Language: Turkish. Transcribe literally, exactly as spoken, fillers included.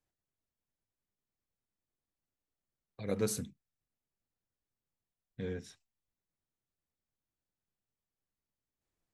Aradasın. Evet.